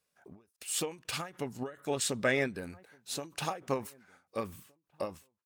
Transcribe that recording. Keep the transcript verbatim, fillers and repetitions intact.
with some type of reckless abandon, some type of, of, of